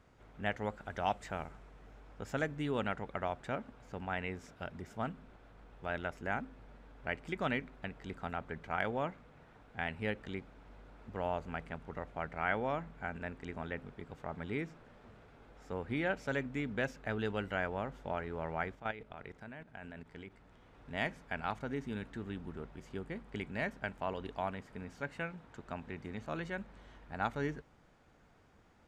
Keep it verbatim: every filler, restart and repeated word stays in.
network adapter. So select the your network adapter. So mine is uh, this one, wireless LAN. Right click on it and click on update driver, and here click browse my computer for driver, and then click on let me pick up from a list. So here select the best available driver for your Wi-Fi or Ethernet, and then click next. And after this you need to reboot your P C. Okay, click next and follow the on screen instruction to complete the installation. And after this